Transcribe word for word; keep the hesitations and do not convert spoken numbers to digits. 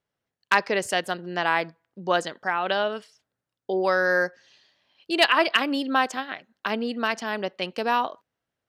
I could have said something that I wasn't proud of, or, you know, I, I need my time. I need my time to think about